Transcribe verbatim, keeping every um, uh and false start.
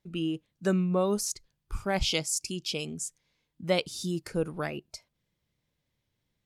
to be the most precious teachings that he could write.